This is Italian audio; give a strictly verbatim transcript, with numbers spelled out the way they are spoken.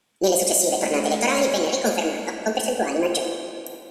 Nelle successive tornate elettorali venne riconfermato con percentuali maggiori.